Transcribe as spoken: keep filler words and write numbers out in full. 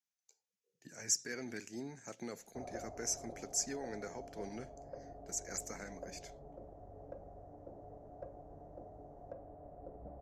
Die Eisbären Berlin hatten aufgrund ihrer besseren Platzierung in der Hauptrunde das erste Heimrecht.